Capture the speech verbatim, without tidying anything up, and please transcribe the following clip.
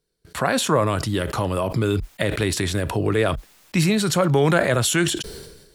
price runner, de er kommet op med, at PlayStation er populær. De seneste tolv måneder er der søgt